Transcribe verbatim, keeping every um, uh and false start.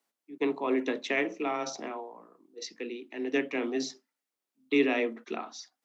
you can call it a child class, or basically another term is derived class.